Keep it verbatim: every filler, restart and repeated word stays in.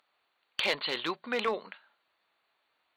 Cantalupmelon